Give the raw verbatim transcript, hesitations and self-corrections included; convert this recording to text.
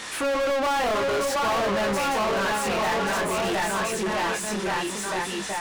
For a little while, those squalid memories will not see that, not see that, not see that, see that, see that.